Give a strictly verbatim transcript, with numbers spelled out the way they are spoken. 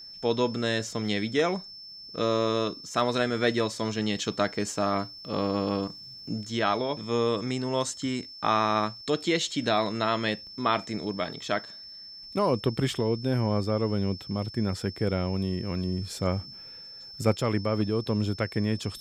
podobné som nevidel. Uh, samozrejme vedel som, že niečo také sa uh, dialo v minulosti a to tiež ti dal námet Martin Urbánik, však? No, to prišlo od neho a zároveň od Martina Sekera. Oni, oni sa začali baviť o tom, že také niečo